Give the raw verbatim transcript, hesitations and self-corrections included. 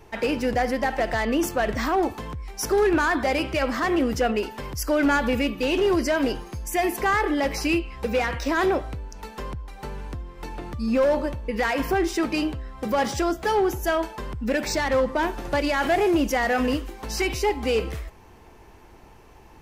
માટે જુદા જુદા પ્રકારની સ્પર્ધાઓ, સ્કૂલમાં દરેક તહેવારની ઉજવણી, સ્કૂલમાં વિવિધ ડેની ઉજવણી, સંસ્કારલક્ષી વ્યાખ્યાનો, યોગ, રાઇફલ શૂટિંગ, વર્ષોત્સવ ઉત્સવ, વૃક્ષારોપણ, પર્યાવરણની જાળવણી, શિક્ષક દિન,